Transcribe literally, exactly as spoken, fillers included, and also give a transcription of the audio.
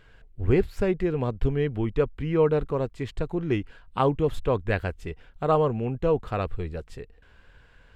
ওয়েবসাইটের মাধ্যমে বইটা প্রি অর্ডার করার চেষ্টা করলেই আউট অফ স্টক দেখাচ্ছে আর আমার মনটাও খারাপ হয়ে যাচ্ছে।